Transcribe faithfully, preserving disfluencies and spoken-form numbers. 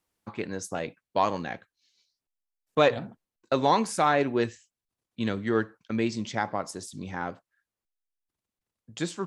and this like bottleneck. But yeah. alongside with, you know, your amazing chatbot system you have, just for